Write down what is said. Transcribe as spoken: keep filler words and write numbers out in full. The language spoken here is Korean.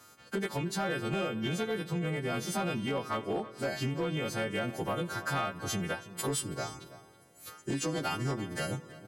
근데 검찰에서는 윤석열 대통령에 대한 수사는 이어가고 네. 김건희 여사에 대한 고발은 각하한 것입니다. 그렇습니다. 일종의 남협인가요?